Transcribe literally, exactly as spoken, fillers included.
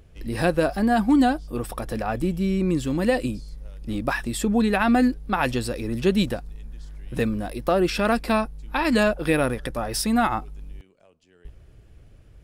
لهذا أنا هنا رفقة العديد من زملائي لبحث سبل العمل مع الجزائر الجديدة ضمن إطار الشراكة على غرار قطاع الصناعة.